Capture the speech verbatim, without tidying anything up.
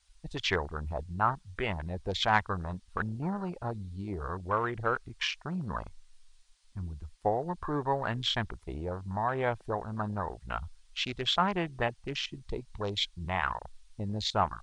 that the children had not been at the sacrament for nearly a year worried her extremely, and with the full approval and sympathy of Marya Philimonovna, she decided that this should take place now in the summer.